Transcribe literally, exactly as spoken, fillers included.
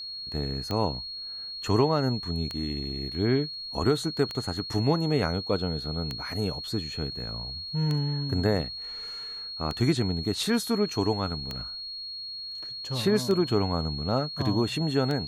대해서 조롱하는 분위기를 어렸을 때부터 사실 부모님의 양육 과정에서는 많이 없애주셔야 돼요. 음. 근데 아, 되게 재밌는 게 실수를 조롱하는 문화. 그쵸. 실수를 조롱하는 문화 그리고 어. 심지어는